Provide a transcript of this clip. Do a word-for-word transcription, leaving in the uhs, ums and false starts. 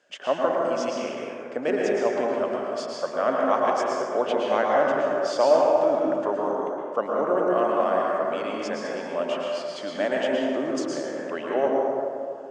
which come from Easy Gaming, committed to helping companies, from nonprofits to the Fortune five hundred, solve food for work. From ordering online for meetings and team lunches, to managing food spend for your